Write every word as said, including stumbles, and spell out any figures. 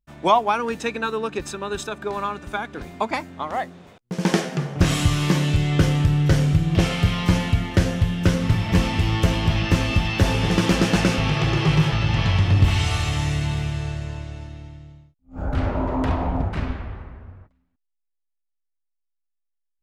Well, why don't we take another look at some other stuff going on at the factory? Okay. All right.